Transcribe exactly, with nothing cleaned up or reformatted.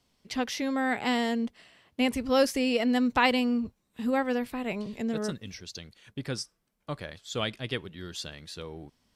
Chuck Schumer and Nancy Pelosi and them fighting whoever they're fighting in the. That's re- an interesting because okay, so I, I get what you were saying. So